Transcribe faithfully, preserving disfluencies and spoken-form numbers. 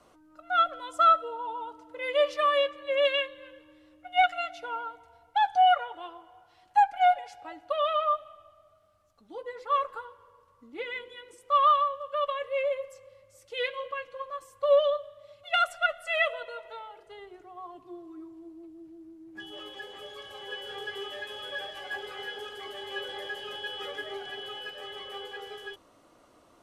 К нам на завод приезжает Ленин, мне кричат: Натурова, ты примешь пальто. В клубе жарко, Ленин стал говорить, скинул пальто на стул, я схватила да в гардеробную.